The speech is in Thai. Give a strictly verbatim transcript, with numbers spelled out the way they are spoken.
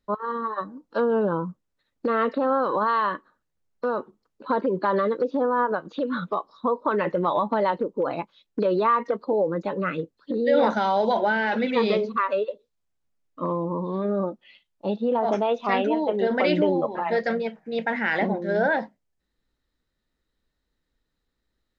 ว่าเออเหรอนะแค่ว่าแบบว่าแบบพอถึงตอนนั้นไม่ใช่ว่าแบบที่มาบอกเขาคนอาจจะบอกว่าพอเราถูกหวยอะเดี๋ยวญาติจะโผล่มาจากไหนเพียบเรื่องของเขาบอกว่าไอ้ที่ไม่มีเราจะใช้อ๋อไอ้ที่เราบอกจะได้ใช้ฉันถูเนี่ยจะมีคนเธอไม่ได้ถูดึงออกไปกเธอจะมีมีปัญหาอะไรอืของเธอม